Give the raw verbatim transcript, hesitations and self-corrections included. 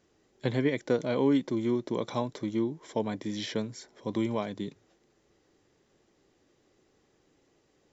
and having acted I owe IT to you to account to you for my decisions for doing what I did